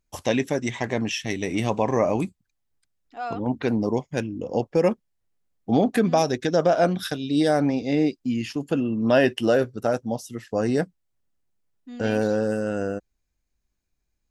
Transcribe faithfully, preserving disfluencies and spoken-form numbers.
مختلفة، دي حاجة مش هيلاقيها بره قوي. اه. فممكن نروح الأوبرا، وممكن مم. بعد كده بقى نخليه يعني إيه يشوف النايت لايف بتاعت مصر شوية. ماشي. آه